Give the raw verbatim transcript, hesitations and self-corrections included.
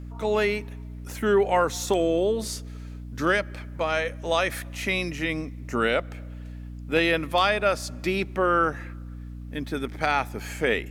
percolate through our souls, drip by life-changing drip. They invite us deeper into the path of faith.